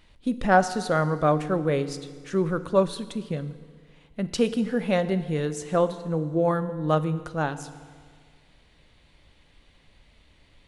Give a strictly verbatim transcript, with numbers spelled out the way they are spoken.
He passed his arm about her waist, drew her closer to him, and taking her hand in his, held it in a warm, loving clasp.